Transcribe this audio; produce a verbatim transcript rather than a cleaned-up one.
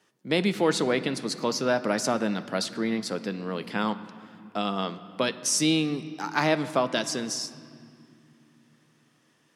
Maybe Force Awakens was close to that, but I saw that in a press screening, so it didn't really count. Um, but seeing, I haven't felt that since